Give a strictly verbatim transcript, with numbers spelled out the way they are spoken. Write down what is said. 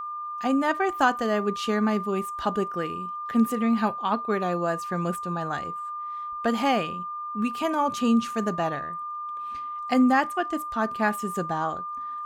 I never thought that I would share my voice publicly, considering how awkward I was for most of my life. But hey, we can all change for the better. And that's what this podcast is about.